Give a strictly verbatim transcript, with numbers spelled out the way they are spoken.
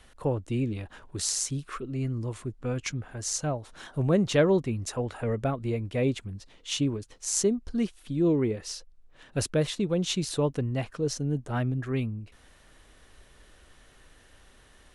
Cordelia was secretly in love with Bertram herself, and when Geraldine told her about the engagement, she was simply furious, especially when she saw the necklace and the diamond ring.